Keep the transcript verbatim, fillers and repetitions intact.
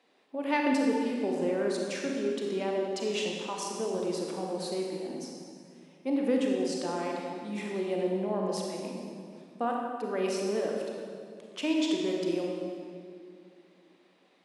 What happened to the people there is a tribute to the adaptation possibilities of Homo sapiens. Individuals died, usually in enormous pain, but the race lived. Changed a good deal.